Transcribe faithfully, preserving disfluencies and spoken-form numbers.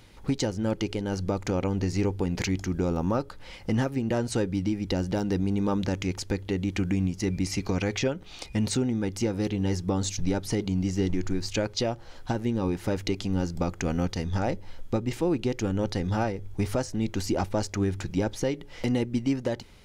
which has now taken us back to around the zero point three two dollar mark. And having done so, I believe it has done the minimum that we expected it to do in its A B C correction, and soon we might see a very nice bounce to the upside in this idiot wave structure, having our wave five taking us back to an all-time high. But before we get to an all-time high, we first need to see a first wave to the upside, and I believe that